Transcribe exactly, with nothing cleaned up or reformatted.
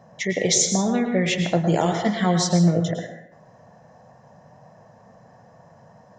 featured a smaller version of the Offenhauser motor.